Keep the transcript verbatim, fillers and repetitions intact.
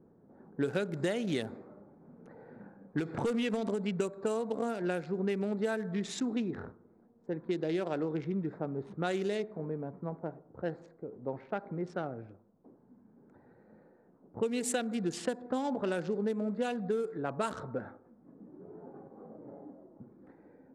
Le Hug Day, le premier vendredi d'octobre, la journée mondiale du sourire, celle qui est d'ailleurs à l'origine du fameux smiley qu'on met maintenant presque dans chaque message. Premier samedi de septembre, la journée mondiale de la barbe.